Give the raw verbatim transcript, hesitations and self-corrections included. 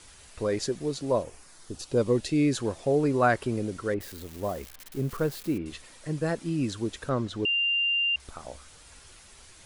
place it was low. Its devotees were wholly lacking in the graces of life, in prestige, and that ease which comes with power.